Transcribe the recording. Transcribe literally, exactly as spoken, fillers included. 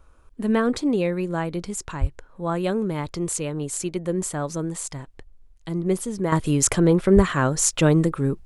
The mountaineer relighted his pipe, while young Matt and Sammy seated themselves on the step, and Missus Matthews, coming from the house, joined the group.